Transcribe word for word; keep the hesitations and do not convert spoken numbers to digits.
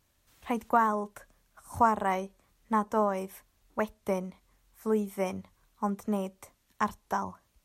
Rhaid gweld, chwarae, nad oedd, wedyn, flwyddyn, ond nid, ardal.